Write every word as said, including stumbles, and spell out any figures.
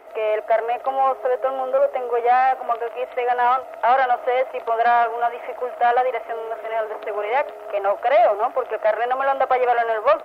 Que el carnet, como sabe todo el mundo, lo tengo ya como que quise ganar. Ahora no sé si podrá alguna dificultad la Dirección Nacional de Seguridad, que no creo, ¿no? Porque el carnet no me lo anda para llevarlo en el bolso.